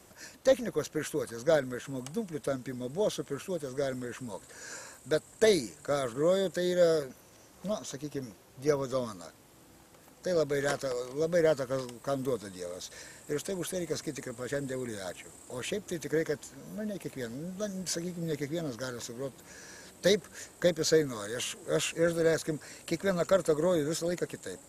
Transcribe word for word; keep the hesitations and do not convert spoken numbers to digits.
Technikos pirštuotės galima išmokti, dumplių tampimo, bosų pirštuotės galima išmokti. Bet tai, ką aš groju, tai yra, nu, sakykime, Dievo dovana. Tai labai reta, labai reta, kam duoda Dievas. Ir štai už tai reikia sakyti tikrai pačiam Dievuliui ačiū. O šiaip tai tikrai, kad, nu, ne kiekvienas, sakykime, ne kiekvienas gali sugroti taip, kaip jisai nori. Aš, aš, aš daleiskim, kiekvieną kartą groju visą laiką kitaip.